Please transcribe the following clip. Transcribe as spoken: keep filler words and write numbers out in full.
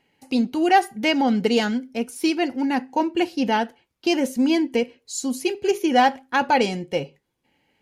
Las pinturas de Mondrian exhiben una complejidad que desmiente su simplicidad aparente.